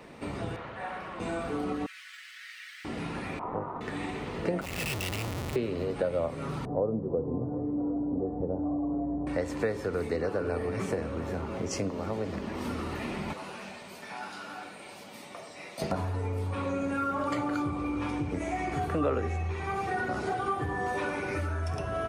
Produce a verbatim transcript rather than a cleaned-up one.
탱크에다가 얼음 주거든요. 근데 제가 에스프레소로 내려달라고 했어요. 그래서 이 친구가 하고 있는 거예요. 큰 걸로 있어요.